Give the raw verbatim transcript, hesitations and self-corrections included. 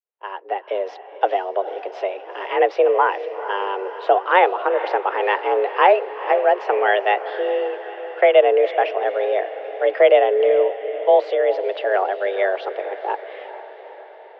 uh, that is available that you can see. Uh, and I've seen him live. Um, so I am one hundred percent behind that. And I, I read somewhere that he created a new special every year, or he created a new full series of material every year or something like that.